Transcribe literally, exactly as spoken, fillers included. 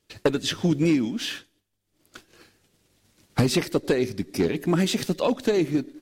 En dat is goed nieuws. Hij zegt dat tegen de kerk, maar hij zegt dat ook tegen